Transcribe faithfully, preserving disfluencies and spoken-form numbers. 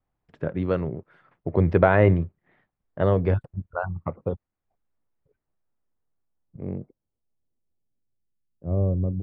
تقريبا و... وكنت بعاني انا والجهاز كنت بعاني حرفيا. م. اه الماك